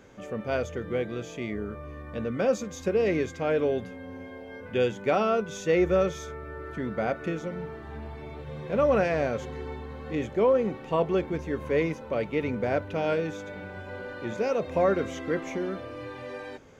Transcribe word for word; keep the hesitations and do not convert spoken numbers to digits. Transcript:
It's from Pastor Greg Lassier, and the message today is titled, Does God Save Us Through Baptism? And I want to ask, is going public with your faith by getting baptized, is that a part of Scripture?